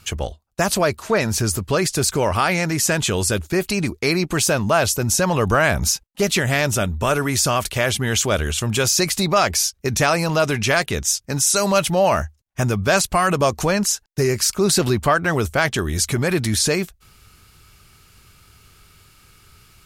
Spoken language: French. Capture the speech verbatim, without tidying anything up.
That's why Quince is the place to score high-end essentials at fifty to eighty percent less than similar brands. Get your hands on buttery soft cashmere sweaters from just sixty bucks, Italian leather jackets, and so much more. And the best part about Quince, they exclusively partner with factories committed to safe,